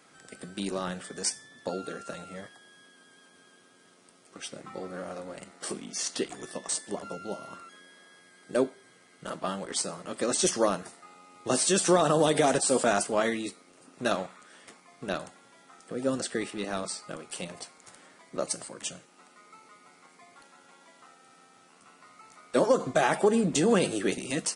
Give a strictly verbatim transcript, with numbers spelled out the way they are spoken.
Make a beeline for this boulder thing here. Push that boulder out of the way. Please stay with us, blah blah blah. Nope. Not buying what you're selling. Okay, let's just run. Let's just run. Oh my god, it's so fast. Why are you... No. No. Can we go in this creepy house? No, we can't. That's unfortunate. Don't look back. What are you doing, you idiot?